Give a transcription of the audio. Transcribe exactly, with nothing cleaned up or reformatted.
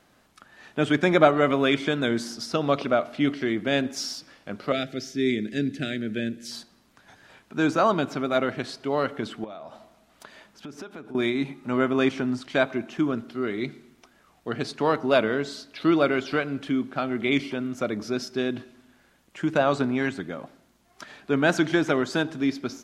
Now, as we think about Revelation, there's so much about future events and prophecy and end-time events. But there's elements of it that are historic as well. Specifically, you know, Revelations chapter two and three were historic letters, true letters written to congregations that existed two thousand years ago. They're messages that were sent to these